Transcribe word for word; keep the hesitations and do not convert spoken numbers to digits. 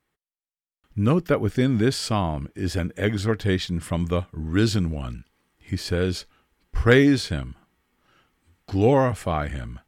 Note that within this psalm is an exhortation from the Risen One. He says, praise Him, glorify Him,